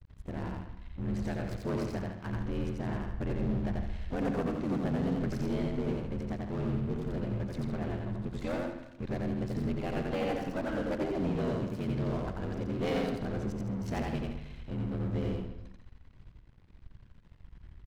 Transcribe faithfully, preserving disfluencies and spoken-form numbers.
nuestra respuesta ante esta pregunta. Bueno, por último, también el presidente destacó el impulso de la inversión para la construcción y rehabilitación de carreteras. Y bueno, lo que había venido diciendo a través de videos, a través de este mensaje, en donde